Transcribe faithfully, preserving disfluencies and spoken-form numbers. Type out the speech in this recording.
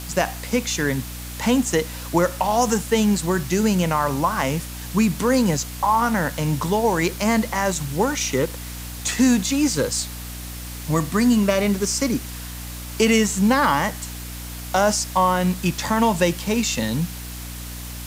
that picture and paints it where all the things we're doing in our life, we bring as honor and glory and as worship to Jesus. We're bringing that into the city. It is not us on eternal vacation